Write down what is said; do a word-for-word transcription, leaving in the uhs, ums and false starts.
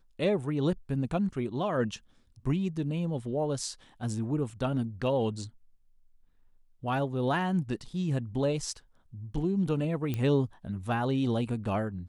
Every lip in the country at large breathed the name of Wallace as they would have done a god's, while the land that he had blessed bloomed on every hill and valley like a garden.